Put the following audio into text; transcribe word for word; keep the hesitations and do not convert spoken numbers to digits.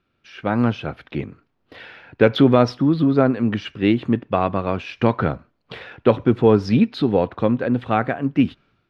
Schwangerschaft gehen. Dazu warst du, Susan, im Gespräch mit Barbara Stocker. Doch bevor sie zu Wort kommt, eine Frage an dich.